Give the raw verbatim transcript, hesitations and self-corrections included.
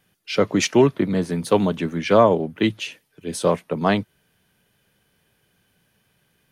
Scha quist'ultim es insomma giavischau o britg, resorta main.